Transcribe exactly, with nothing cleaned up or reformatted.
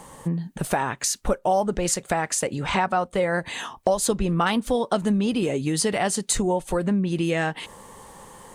the facts, put all the basic facts that you have out there. Also be mindful of the media. Use it as a tool for the media.